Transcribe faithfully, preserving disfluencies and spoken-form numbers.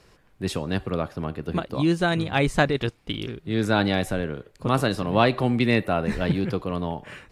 でしょうね、プロダクトマーケットフィットは、まあ、ユーザーに愛されるっていう、うん、ユーザーに愛される、まさにその Y コンビネーターが言うところの